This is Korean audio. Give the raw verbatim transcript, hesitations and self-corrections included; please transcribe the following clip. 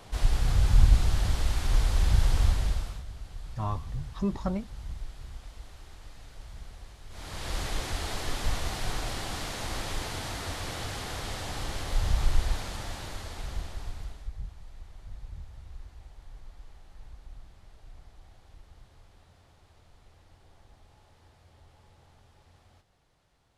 아, 그래? 한 판이?